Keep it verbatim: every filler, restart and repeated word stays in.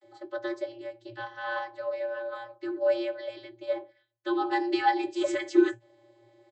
उसे पता चल गया कि आहा जो ये मैं मांगती हूँ वो ये ले लेती है, तो वो गंदी वाली चीज सच में